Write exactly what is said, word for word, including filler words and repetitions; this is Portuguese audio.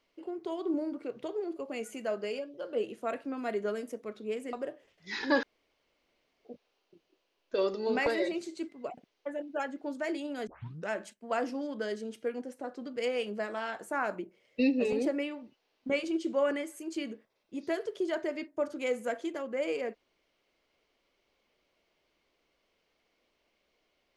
Com todo mundo que eu todo mundo que eu conheci da aldeia, me dou bem. E fora que meu marido, além de ser português, ele cobra Todo mundo Mas a conhece. gente, tipo, faz amizade com os velhinhos, ah, tipo, ajuda, a gente pergunta se tá tudo bem, vai lá, sabe? A gente é Uhum. meio meio gente boa nesse sentido. E tanto que já teve portugueses aqui da aldeia